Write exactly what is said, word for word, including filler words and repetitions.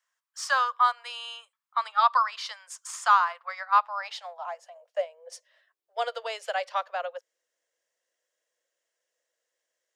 So on the on the operations side, where you're operationalizing things, one of the ways that I talk about it with